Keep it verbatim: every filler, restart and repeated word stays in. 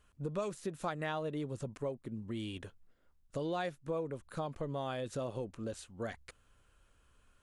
The boasted finality was a broken reed, the lifeboat of compromise a hopeless wreck.